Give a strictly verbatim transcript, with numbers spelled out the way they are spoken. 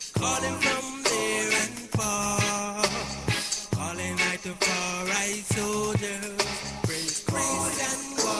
calling from near and far, calling like the far right soldiers, Prince Chris and